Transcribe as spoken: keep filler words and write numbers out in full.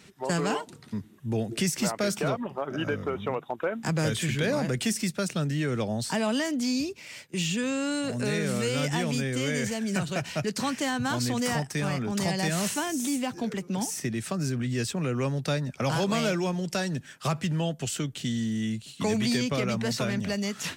Bonjour. Ça va ? Bon, qu'est-ce qui se passe là ? Ravi d'être euh... sur votre antenne. Ah bah, bah super. Ouais. Bah, qu'est-ce qui se passe lundi, euh, Laurence ? Alors lundi, je euh, euh, vais lundi, inviter est, ouais. des amis. Non, je... Le trente et un mars, on est, on est, trente et un, à, ouais, on est à la fin de l'hiver complètement. C'est les fins des obligations de la loi montagne. Alors ah, Romain, ouais. la loi montagne, rapidement pour ceux qui qui n'habitaient pas, qui la montagne. Pas sur la même planète.